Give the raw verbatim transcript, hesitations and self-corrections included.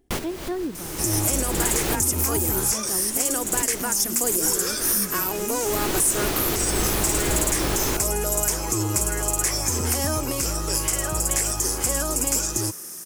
Can't tell you about it. Ain't nobody vouching for you. Ain't nobody vouching for you. I don't go around my circle. Oh Lord, help me, help me, help me.